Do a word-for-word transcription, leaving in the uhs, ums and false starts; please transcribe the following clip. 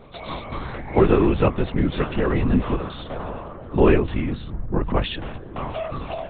For those of this music carrying influence, loyalties were questioned.